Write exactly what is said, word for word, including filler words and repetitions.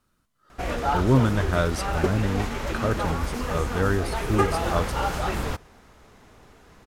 A woman has many cartons of various foods outside.